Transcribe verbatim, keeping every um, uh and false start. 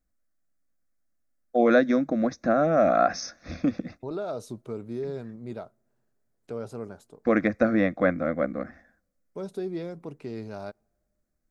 Hola John, ¿cómo estás? Hola, súper bien. Mira, te voy a ser honesto. ¿Por qué estás bien? Cuéntame, cuéntame. Pues estoy bien porque ah,